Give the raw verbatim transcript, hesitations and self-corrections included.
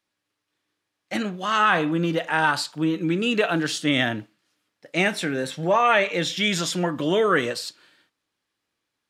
And why, we need to ask, we, we need to understand the answer to this. Why is Jesus more glorious